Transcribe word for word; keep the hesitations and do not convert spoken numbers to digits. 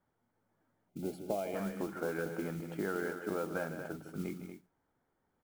The spy infiltrated the interior to a vent and sneaked